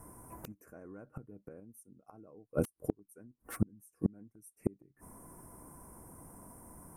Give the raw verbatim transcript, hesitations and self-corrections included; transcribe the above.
Die drei Rapper der Band sind alle auch als Produzenten von Instrumentals tätig.